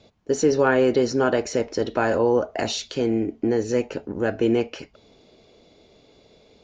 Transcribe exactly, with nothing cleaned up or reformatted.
This is why it is not accepted by all Ashkenazic rabbinic